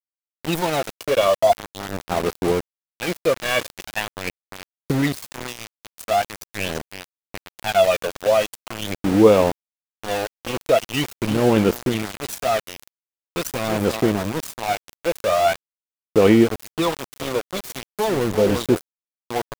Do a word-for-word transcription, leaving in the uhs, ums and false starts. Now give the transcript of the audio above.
even as a kid, I was learning how this works. I used to imagine it had like three screens inside the screen, kind of like a wide screen, if you will. Well, you got used to knowing the screen on this side, this side, and the screen on this side, this side. So you still see what we see forward, but it's just more